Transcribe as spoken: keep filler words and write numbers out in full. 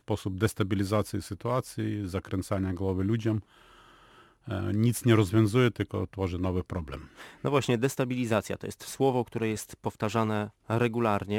sposób destabilizacji sytuacji, zakręcania głowy ludziom. Nic nie rozwiązuje, tylko tworzy nowy problem. No właśnie, destabilizacja to jest słowo, które jest powtarzane regularnie.